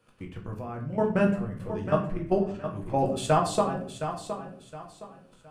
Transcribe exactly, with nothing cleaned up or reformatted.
to provide more mentoring for the young people who call the South Side, the South Side, the South Side.